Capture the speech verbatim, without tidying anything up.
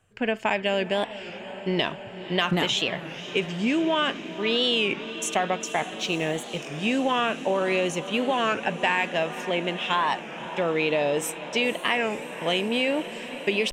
Put a five dollar bill. No, not no. this year. If you want free Starbucks Frappuccinos, if you want Oreos, if you want a bag of Flamin' Hot Doritos, dude, I don't blame you, but you're